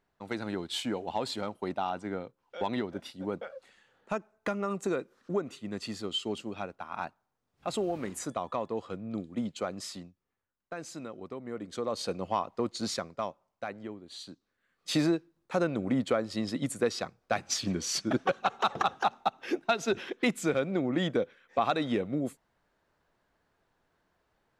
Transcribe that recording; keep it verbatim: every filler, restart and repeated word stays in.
非常有趣哦，我好喜欢回答这个网友的提问。他刚刚这个问题呢，其实有说出他的答案。他说：“我每次祷告都很努力专心，但是呢，我都没有领受到神的话，都只想到担忧的事。其实他的努力专心是一直在想担心的事，他是一直很努力的把他的眼目